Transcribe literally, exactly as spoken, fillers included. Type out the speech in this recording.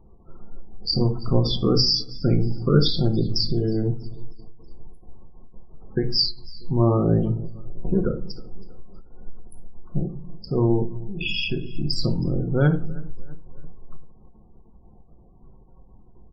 So of course, first thing first, I need to fix my Q dot. Okay, so it should be somewhere there.